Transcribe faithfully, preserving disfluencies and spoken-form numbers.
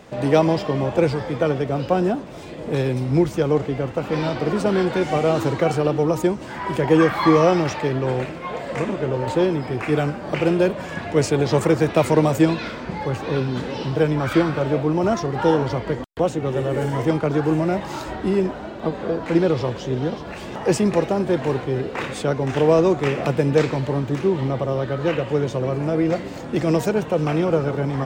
digamos, como tres hospitales de campaña, en Murcia, Lorca y Cartagena, precisamente para acercarse a la población y que aquellos ciudadanos que lo, bueno, que lo deseen y que quieran aprender, pues se les ofrece esta formación pues, en, en reanimación cardiopulmonar, sobre todo los aspectos básicos de la reanimación cardiopulmonar y en primeros auxilios. Es importante porque se ha comprobado que atender con prontitud una parada cardíaca puede salvar una vida y conocer estas maniobras de reanimación